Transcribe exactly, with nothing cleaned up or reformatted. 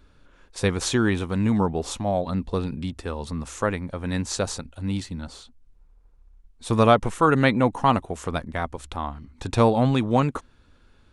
save a series of innumerable small unpleasant details and the fretting of an incessant uneasiness. So that I prefer to make no chronicle for that gap of time, to tell only one